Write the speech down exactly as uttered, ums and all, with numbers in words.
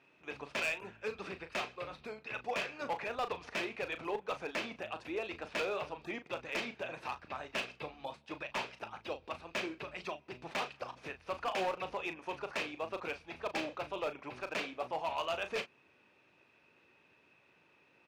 Vi ska spräng, ändå fick vi knappt några studiepoäng. Och alla de skriker vi pluggar för lite, att vi är lika slöa som typ dateiter. Men fuck my dick, de måste ju beakta att jobba som tutor är jobbigt på fakta. Sätt ska ordnas och info ska skrivas och kryssning ska bokas och lönnprov ska drivas och halare fick